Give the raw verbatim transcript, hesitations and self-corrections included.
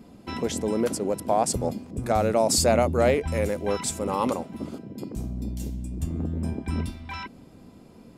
push the limits of what's possible. Got it all set up right, and it works phenomenal.